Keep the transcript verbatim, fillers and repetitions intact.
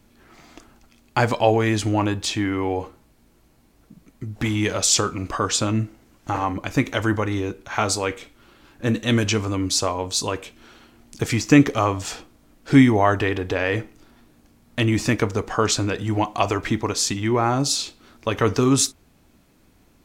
I've always wanted to be a certain person. Um, I think everybody has like an image of themselves. Like if you think of who you are day to day and you think of the person that you want other people to see you as, like, are those